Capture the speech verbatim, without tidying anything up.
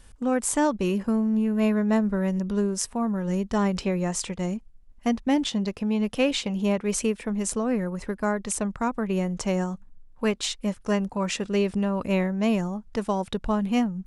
Lord Selby, whom you may remember in the Blues formerly, dined here yesterday, and mentioned a communication he had received from his lawyer with regard to some property entail, which, if Glencore should leave no heir male, devolved upon him.